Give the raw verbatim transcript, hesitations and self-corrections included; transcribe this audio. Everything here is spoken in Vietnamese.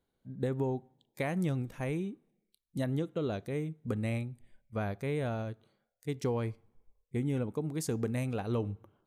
Devo cá nhân thấy nhanh nhất đó là cái bình an và cái uh, cái joy, kiểu như là có một cái sự bình an lạ lùng